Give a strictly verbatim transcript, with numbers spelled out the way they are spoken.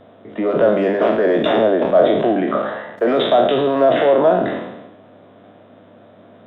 efectivo también esos derechos al espacio público. Entonces los pactos son una forma